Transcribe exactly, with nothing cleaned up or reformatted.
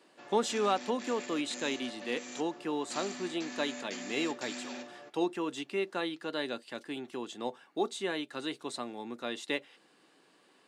今週は東京都医師会理事で東京産婦人科医会名誉会長、東京慈恵会医科大学客員教授の落合和彦さんをお迎えして、